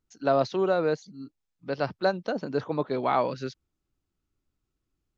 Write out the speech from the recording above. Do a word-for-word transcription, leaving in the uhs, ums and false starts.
la basura, ves, ves las plantas, entonces como que wow, o sea, es